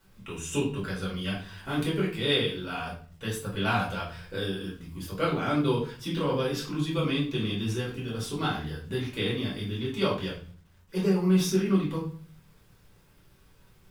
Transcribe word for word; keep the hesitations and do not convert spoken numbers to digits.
Sotto casa mia, anche perché la testa pelata, ehm, di cui sto parlando, si trova esclusivamente nei deserti della Somalia, del Kenya e dell'Etiopia ed è un esserino di po